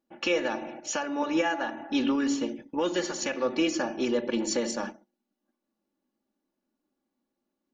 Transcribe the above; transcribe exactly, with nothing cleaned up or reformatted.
queda salmodiada y dulce voz de sacerdotisa y de princesa.